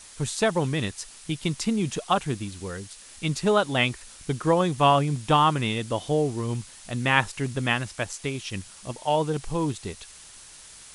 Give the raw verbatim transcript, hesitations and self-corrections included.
For several minutes he continued to utter these words, until at length the growing volume dominated the whole room and mastered the manifestation of all that opposed it.